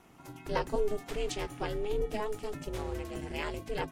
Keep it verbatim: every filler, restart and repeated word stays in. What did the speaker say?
La conduttrice è attualmente anche al timone del reality La